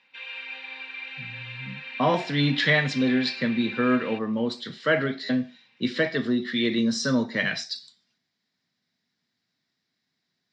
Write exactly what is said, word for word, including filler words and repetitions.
All three transmitters can be heard over most of Fredericton, effectively creating a simulcast.